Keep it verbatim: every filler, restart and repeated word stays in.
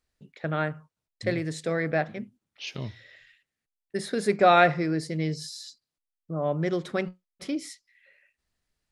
Can I tell you the story about him? Sure. This was a guy who was in his well, middle twenties.